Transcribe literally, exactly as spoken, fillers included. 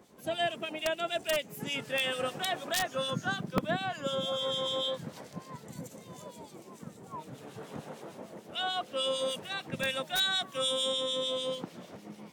Salero famiglia, nove pezzi, tre euro, prego, prego, cocco bello! Cocco, cocco bello, cocco!